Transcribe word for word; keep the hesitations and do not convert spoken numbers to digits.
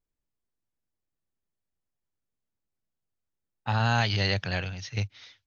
Ah, ya, ya, claro, en ese.